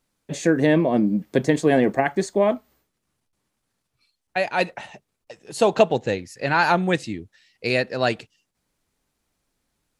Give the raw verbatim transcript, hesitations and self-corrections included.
shirt him on potentially on your practice squad? I, I so a couple things, and I, I'm with you, and like